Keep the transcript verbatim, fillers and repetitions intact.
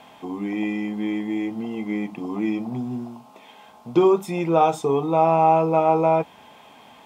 Re, re, re, mi, re, do, re, mi. Do, ti, la, sol, la, la, la.